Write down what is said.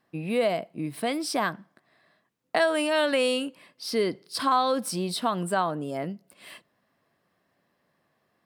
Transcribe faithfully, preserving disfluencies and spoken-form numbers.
愉悦与分享。二零二零是超级创造年，